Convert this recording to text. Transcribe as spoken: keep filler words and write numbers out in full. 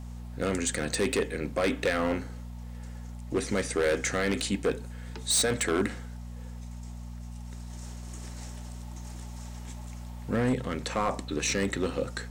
Now I'm just going to take it and bite down with my thread, trying to keep it centered right on top of the shank of the hook.